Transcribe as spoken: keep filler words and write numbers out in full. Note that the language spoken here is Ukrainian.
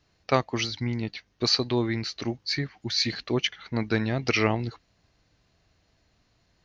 Також змінять посадові інструкції в усіх точках надання державних послуг.